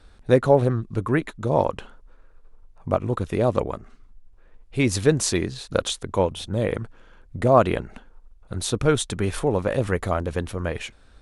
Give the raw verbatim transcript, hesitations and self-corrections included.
They call him the Greek god. But look at the other one. He's Vinces, that's the god's name, guardian, and supposed to be full of every kind of information.